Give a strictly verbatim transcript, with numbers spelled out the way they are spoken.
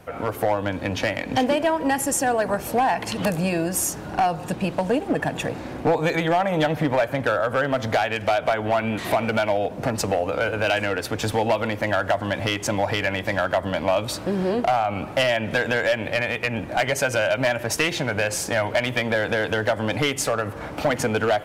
reform and, and change. And they don't necessarily reflect the views of the people leading the country. Well, the, the Iranian young people, I think, are, are very much guided by, by one fundamental principle that, that I noticed, which is we'll love anything our government hates and we'll hate anything our government loves. Mm-hmm. um, and, they're, they're, and, and, and I guess as a manifestation of this, you know, anything their, their, their government hates sort of points in the direction